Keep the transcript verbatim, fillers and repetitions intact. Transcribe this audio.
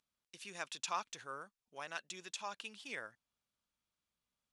If you have to talk to her, why not do the talking here?